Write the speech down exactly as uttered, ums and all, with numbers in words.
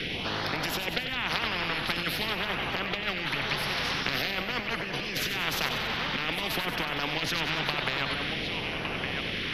Nti sɛ ɛbɛyɛ aha no no mpanyinfoɔ ha ɛbɛyɛ wo bibi ɛhɛ mɛmɛ bibi nsi asa na amanfoɔ ato anammɔ sɛ ɔmo ba bɛyɛ